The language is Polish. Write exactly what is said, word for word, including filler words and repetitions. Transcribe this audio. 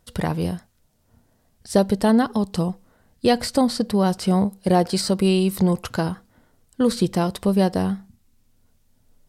sprawie. Zapytana o to, jak z tą sytuacją radzi sobie jej wnuczka, Lucita odpowiada: